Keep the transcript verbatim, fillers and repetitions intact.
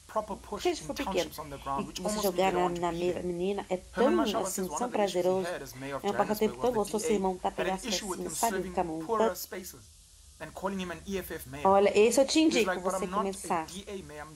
Seja for pequeno. E você jogar na, na menina é tão, assim, tão prazeroso. É um passatempo tão gostoso você montar, pegar as pecinhas, sabe? Ficar montando. Olha, esse eu te indico você começar.